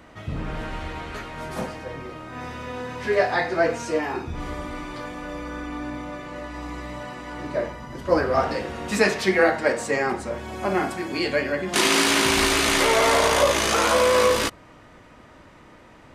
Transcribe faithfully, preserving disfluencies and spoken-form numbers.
Trigger activate sound. Okay, that's probably right there. It just says trigger activate sound, so I don't know, it's a bit weird, don't you reckon?